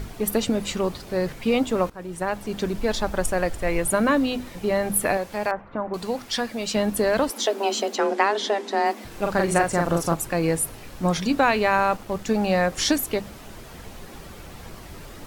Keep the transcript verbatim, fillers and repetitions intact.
Jesteśmy wśród tych pięciu lokalizacji, czyli pierwsza preselekcja jest za nami, więc teraz w ciągu dwóch, trzech miesięcy rozstrzygnie się ciąg dalszy, czy lokalizacja wrocławska jest możliwa. Ja poczynię wszystkie